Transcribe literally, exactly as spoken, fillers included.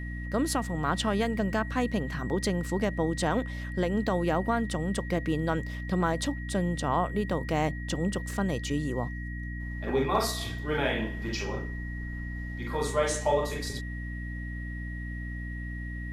咁索蓬馬塞恩更加批評譚堡政府嘅部長領導有關種族嘅辯論，同埋促進咗呢度嘅種族分離主義。And we must remain vigilant because race politics is